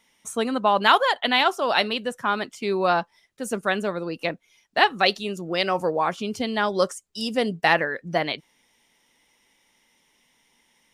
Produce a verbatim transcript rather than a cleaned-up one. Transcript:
slinging the ball. Now that, and I also, I made this comment to, uh, to some friends over the weekend, that Vikings win over Washington now looks even better than it